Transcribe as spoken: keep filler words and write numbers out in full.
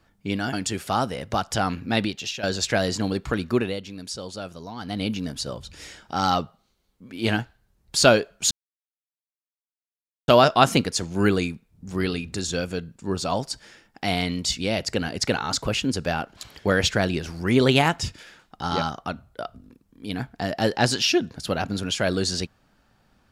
you know, going too far there. But um, maybe it just shows Australia's normally pretty good at edging themselves over the line, then edging themselves. Uh, you know, so so, so I, I think it's a really, really deserved result. And yeah, it's gonna it's gonna ask questions about where Australia's really at. Uh, yeah. I, uh, you know, as, as it should. That's what happens when Australia loses.